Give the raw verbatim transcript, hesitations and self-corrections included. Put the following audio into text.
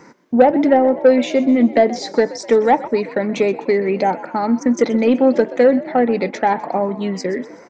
Web developers shouldn't embed scripts directly from jQuery dot com since it enables a third party to track all users.